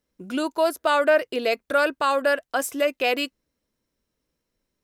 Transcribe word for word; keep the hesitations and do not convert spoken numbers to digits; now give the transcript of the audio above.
glucose powder Electral powder असले carry